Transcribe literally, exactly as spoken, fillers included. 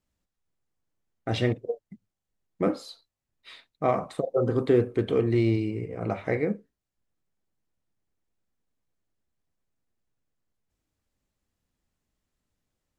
عشان كده بس. اه اتفضل، انت كنت بتقول لي على حاجة.